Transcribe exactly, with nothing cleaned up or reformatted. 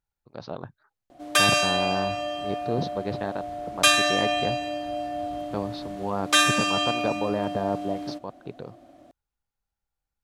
nggak salah, karena itu sebagai syarat Smart City aja. Bahwa semua kecamatan nggak boleh ada blank spot gitu.